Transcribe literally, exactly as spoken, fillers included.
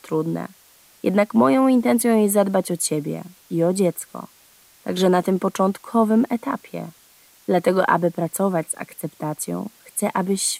trudne. Jednak moją intencją jest zadbać o ciebie i o dziecko, także na tym początkowym etapie. Dlatego, aby pracować z akceptacją, chcę, abyś